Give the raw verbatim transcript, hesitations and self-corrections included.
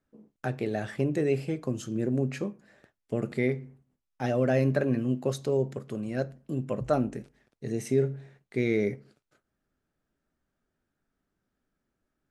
a que la gente deje de consumir mucho porque ahora entran en un costo de oportunidad importante. Es decir, que